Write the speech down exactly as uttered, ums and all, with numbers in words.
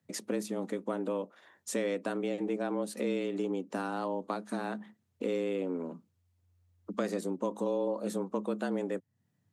expresión que cuando se ve también, digamos, eh, limitada o opacada, eh, pues es un poco, es un poco también de